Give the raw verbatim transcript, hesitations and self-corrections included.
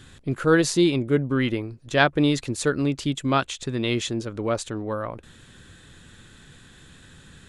In courtesy and good breeding, the Japanese can certainly teach much to the nations of the Western world.